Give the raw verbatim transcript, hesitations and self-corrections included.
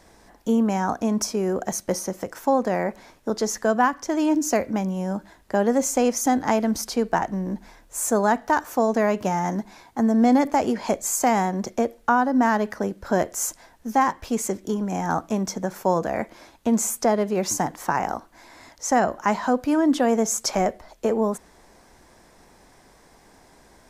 email into a specific folder, you'll just go back to the Insert menu, go to the Save Sent Items To button, select that folder again, and the minute that you hit send, it automatically puts that piece of email into the folder instead of your sent file. So I hope you enjoy this tip. It will